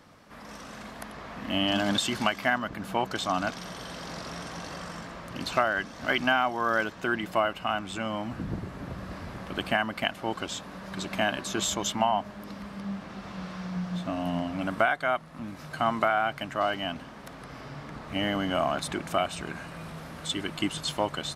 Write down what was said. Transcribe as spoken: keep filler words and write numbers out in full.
And I'm going to see if my camera can focus on it. It's hard. Right now we're at a thirty-five times zoom, but the camera can't focus because it can't, it's just so small. So I'm going to back up and come back and try again. Here we go. Let's do it faster. See if it keeps its focus.